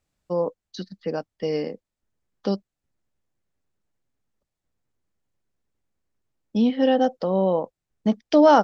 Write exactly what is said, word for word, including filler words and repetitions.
とちょっと違って、と、インフラだと、ネットワー